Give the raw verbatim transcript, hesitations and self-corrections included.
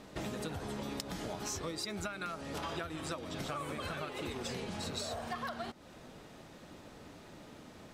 真的不错。哇塞！所以现在呢，压力就在我身上，因为看他踢足球是。